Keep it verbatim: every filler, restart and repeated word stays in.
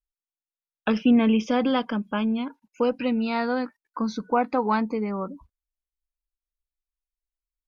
Al finalizar la campaña, fue premiado con su cuarto Guante de Oro.